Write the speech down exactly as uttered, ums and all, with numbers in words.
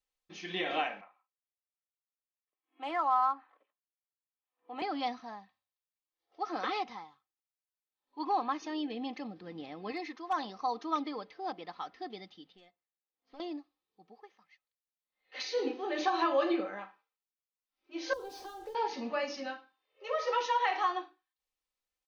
去恋爱呢？没有啊，我没有怨恨，我很爱他呀。我跟我妈相依为命这么多年，我认识朱旺以后，朱旺对我特别的好，特别的体贴，所以呢，我不会放手。可是你不能伤害我女儿啊！你受的伤跟他有什么关系呢？你为什么要伤害她呢？